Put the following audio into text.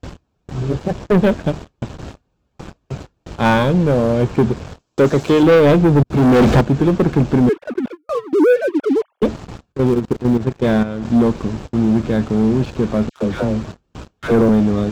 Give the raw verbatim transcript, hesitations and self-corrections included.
Ah, no, es que toca que lo veas desde el primer capítulo porque el primer capítulo uno se queda loco, uno se queda como, uy, ¿qué pasa? Pero bueno,